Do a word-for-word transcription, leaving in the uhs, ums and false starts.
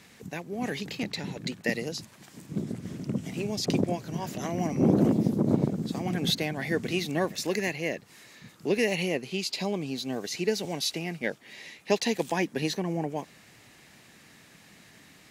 That water, he can't tell how deep that is. And he wants to keep walking off, and I don't want him walking off. So I want him to stand right here, but he's nervous. Look at that head. Look at that head. He's telling me he's nervous. He doesn't want to stand here. He'll take a bite, but he's going to want to walk.